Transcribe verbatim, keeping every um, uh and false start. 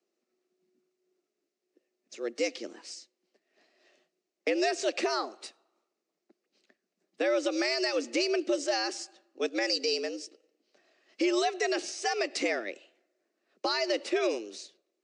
It's ridiculous. In this account, there was a man that was demon-possessed with many demons. He lived in a cemetery by the tombs